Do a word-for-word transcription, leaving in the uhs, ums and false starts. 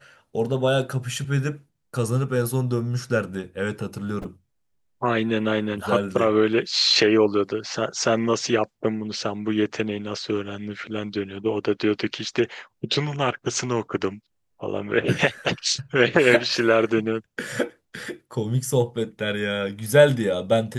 Orada bayağı kapışıp edip kazanıp en son dönmüşlerdi. Evet, hatırlıyorum. Aynen aynen. Hatta Güzeldi. böyle şey oluyordu. Sen, sen nasıl yaptın bunu? Sen bu yeteneği nasıl öğrendin falan dönüyordu. O da diyordu ki işte kutunun arkasını okudum falan böyle. Böyle bir şeyler dönüyordu. Komik sohbetler ya. Güzeldi ya. Ben